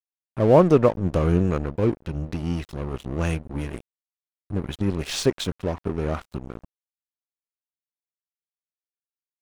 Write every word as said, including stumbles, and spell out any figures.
I wandered up and down and about Dundee till I was leg-weary, and it was nearly six o'clock in the afternoon.